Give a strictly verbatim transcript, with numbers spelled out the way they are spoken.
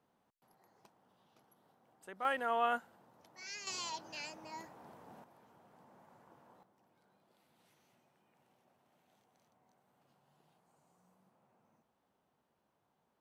Say bye, Noah. Bye, Nana.